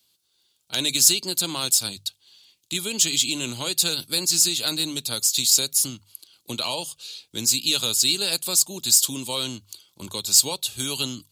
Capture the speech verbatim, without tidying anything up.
Eine gesegnete Mahlzeit, die wünsche ich Ihnen heute, wenn Sie sich an den Mittagstisch setzen und auch, wenn Sie Ihrer Seele etwas Gutes tun wollen und Gottes Wort hören